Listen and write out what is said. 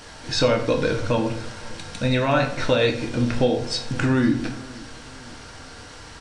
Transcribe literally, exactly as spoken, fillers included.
Sorry, I've got a bit of a cold. Then you right click and put group